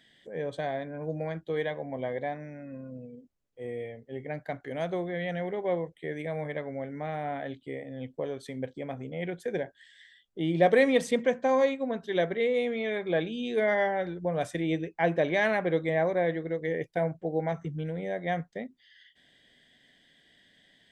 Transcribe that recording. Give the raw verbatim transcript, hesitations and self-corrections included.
Eh, o sea, en algún momento era como la gran, eh, el gran campeonato que había en Europa, porque digamos era como el más, el que, en el cual se invertía más dinero, etcétera. Y la Premier siempre ha estado ahí como entre la Premier, la Liga, el- bueno, la Serie A italiana, pero que ahora yo creo que está un poco más disminuida que antes.